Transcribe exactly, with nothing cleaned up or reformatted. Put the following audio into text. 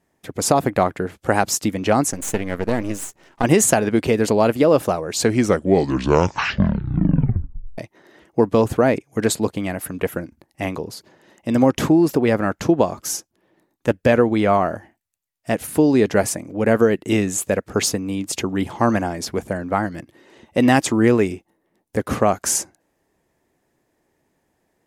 anthroposophic doctor, perhaps Stephen Johnson, sitting over there, and he's on his side of the bouquet, there's a lot of yellow flowers. So he's like, well, there's actually... Okay. We're both right. We're just looking at it from different angles. And the more tools that we have in our toolbox, the better we are at fully addressing whatever it is that a person needs to reharmonize with their environment. And that's really the crux